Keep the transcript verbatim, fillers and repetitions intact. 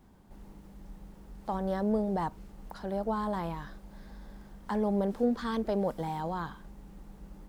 ตอนนี้มึงแบบเขาเรียกว่าอะไรอะอารมณ์มันพุ่งพ่านไปหมดแล้วอะ